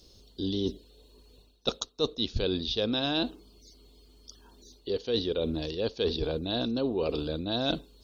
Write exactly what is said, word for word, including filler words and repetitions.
لتقتطف الجماء. يا فجرنا يا فجرنا نور لنا